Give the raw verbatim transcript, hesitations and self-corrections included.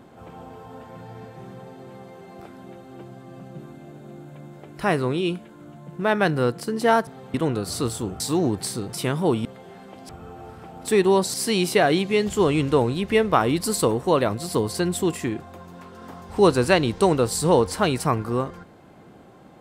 太容易，慢慢的增加移动的次数，十五次前后移，最多试一下一边做运动一边把一只手或两只手伸出去，或者在你动的时候唱一唱歌。